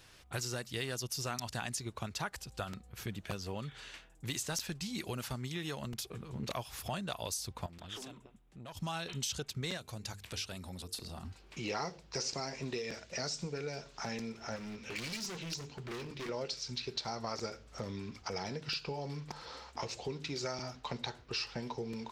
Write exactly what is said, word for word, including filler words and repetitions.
Also seid ihr ja sozusagen auch der einzige Kontakt dann für die Person. Wie ist das für die, ohne Familie und, und auch Freunde auszukommen? Das ist ja nochmal ein Schritt mehr Kontaktbeschränkung sozusagen. Ja, das war in der ersten Welle ein, ein riesen, riesen Problem. Die Leute sind hier teilweise ähm, alleine gestorben aufgrund dieser Kontaktbeschränkungen.